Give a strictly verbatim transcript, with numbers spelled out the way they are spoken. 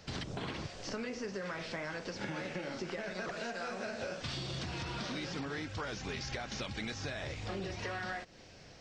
Somebody says they're my fan at this point to get me on the show. Lisa Marie Presley's got something to say. I'm just doing right.